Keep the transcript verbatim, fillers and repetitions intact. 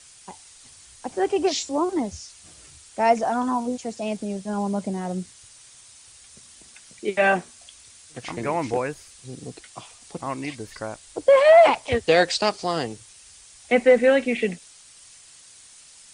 I, I feel like I get slowness. Guys, I don't know. We trust Anthony with no one looking at him. Yeah. I'm going, boys. I don't need this crap. What the heck? Derek, stop flying. Anthony, I feel like you should